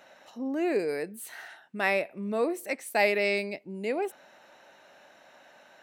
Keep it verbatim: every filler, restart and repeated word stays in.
concludes my most exciting, newest